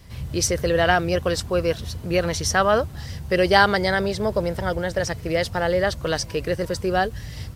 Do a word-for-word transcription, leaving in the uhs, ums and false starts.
y se celebrará miércoles, jueves, viernes y sábado, pero ya mañana mismo comienzan algunas de las actividades paralelas con las que crece el festival,